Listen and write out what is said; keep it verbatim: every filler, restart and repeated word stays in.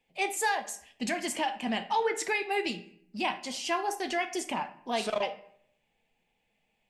It sucks. The director's cut come out. Oh, it's a great movie. Yeah, just show us the director's cut. Like, so, I,